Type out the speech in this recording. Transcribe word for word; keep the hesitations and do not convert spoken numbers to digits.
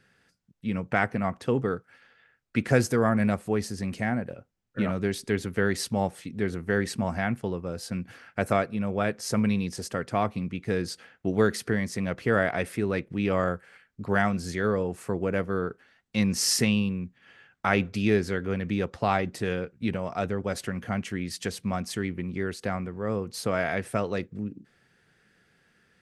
you know, back in October, because there aren't enough voices in Canada. You yeah. know, there's there's a very small there's a very small handful of us, and I thought, you know what, somebody needs to start talking, because what we're experiencing up here, I, I feel like we are ground zero for whatever insane ideas are going to be applied to, you know, other Western countries just months or even years down the road. So I, I felt like we,